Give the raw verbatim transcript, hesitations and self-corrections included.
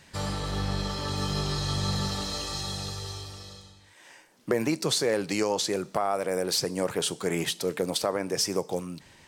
Bendito sea el Dios y el Padre del Señor Jesucristo, el que nos ha bendecido con